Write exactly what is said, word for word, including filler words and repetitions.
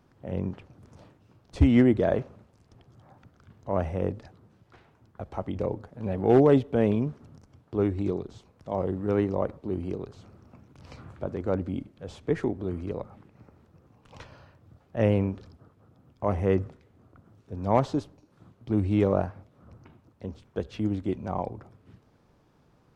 And two years ago, I had a puppy dog, and they've always been blue heelers. I really like blue heelers, but they've got to be a special blue heeler. And I had the nicest blue heeler, and but she was getting old.